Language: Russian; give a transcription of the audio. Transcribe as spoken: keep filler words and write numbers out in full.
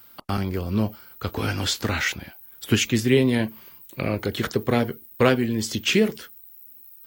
ангела, но какое оно страшное. С точки зрения каких-то прав... правильности черт,